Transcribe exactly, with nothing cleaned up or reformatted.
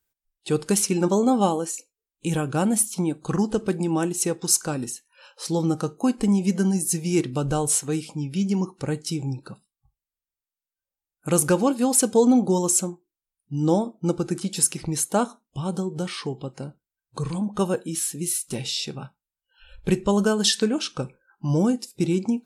Тетка сильно волновалась, и рога на стене круто поднимались и опускались, словно какой-то невиданный зверь бодал своих невидимых противников. Разговор велся полным голосом, но на патетических местах падал до шепота, громкого и свистящего. Предполагалось, что Лешка моет в передней